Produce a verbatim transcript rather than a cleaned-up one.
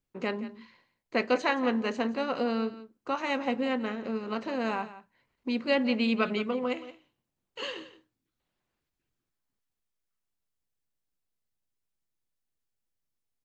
เหมือนกัน แต่ก็ช่างมัน แต่ฉันก็ เออ ก็ให้อภัยเพื่อนนะ เออ แล้วเธออะ มีเพื่อนดี ๆ แบบนี้บ้างไหม?